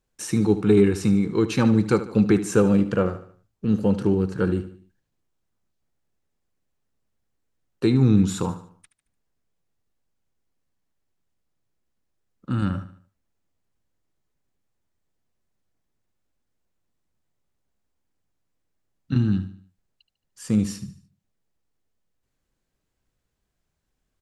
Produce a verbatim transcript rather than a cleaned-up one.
single player, assim, ou tinha muita competição aí pra um contra o outro ali? Tem um só. Ah, hum, sim, sim.